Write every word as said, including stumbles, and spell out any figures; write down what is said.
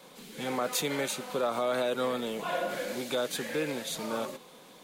Me and my teammates, we put out hard hat on and we got to business. And uh,